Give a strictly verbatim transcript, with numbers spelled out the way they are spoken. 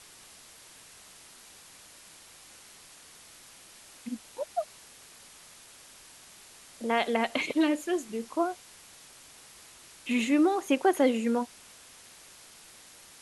La, la, la sauce de quoi? Du jument? C'est quoi ça, jument?